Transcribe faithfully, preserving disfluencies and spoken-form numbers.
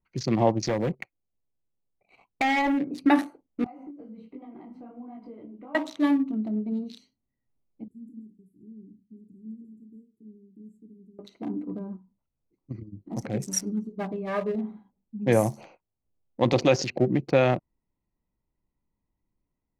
Bist du 'n halbes Jahr weg? Ähm, ich mache meistens also, ich bin dann ein, zwei Monate in Deutschland und dann bin ich Deutschland oder Mhm, also, okay. das ist so 'n bisschen variabel, Ja. wie's Und das lässt sich gut mit der